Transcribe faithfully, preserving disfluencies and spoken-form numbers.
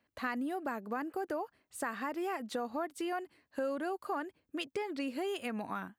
ᱛᱷᱟᱹᱱᱤᱭᱚ ᱵᱟᱜᱽᱣᱟᱱ ᱠᱚᱫᱚ ᱥᱟᱦᱟᱨ ᱨᱮᱭᱟᱜ ᱡᱚᱦᱚᱲ ᱡᱤᱭᱚᱱ ᱦᱟᱹᱣᱨᱟᱹᱣ ᱠᱷᱚᱱ ᱢᱤᱫᱴᱟᱝ ᱨᱤᱦᱟᱹᱭᱮ ᱮᱢᱚᱜᱼᱟ ᱾